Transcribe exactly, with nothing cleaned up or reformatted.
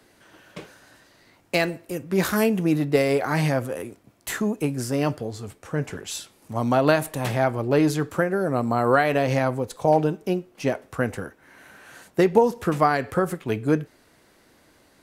And it, behind me today, I have a, two examples of printers. On my left, I have a laser printer, and on my right, I have what's called an inkjet printer. They both provide perfectly good